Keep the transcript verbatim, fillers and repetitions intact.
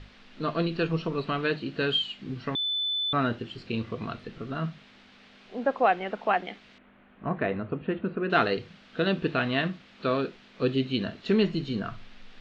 no oni też muszą rozmawiać i też muszą znane te wszystkie informacje, prawda? Dokładnie, dokładnie. Okej, okay, no to przejdźmy sobie dalej. Kolejne pytanie to o dziedzinę. Czym jest dziedzina?